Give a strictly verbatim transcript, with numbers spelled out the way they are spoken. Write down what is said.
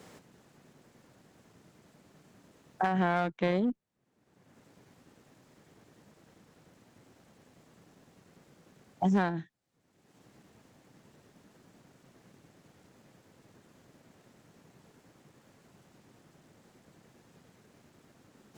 Ajá, okey. Ajá.